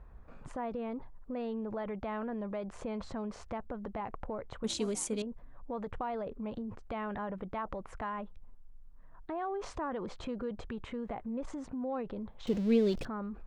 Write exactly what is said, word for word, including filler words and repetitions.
sighed Anne, laying the letter down on the red sandstone step of the back porch where she was sitting, while the twilight rained down out of a dappled sky. I always thought it was too good to be true that Missus Morgan should really come.